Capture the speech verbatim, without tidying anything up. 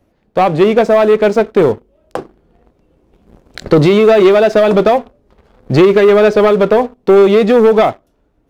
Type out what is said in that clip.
तो आप जेई का सवाल ये कर सकते हो। तो जेई का ये वाला सवाल बताओ, जेई का ये वाला सवाल बताओ। तो ये जो होगा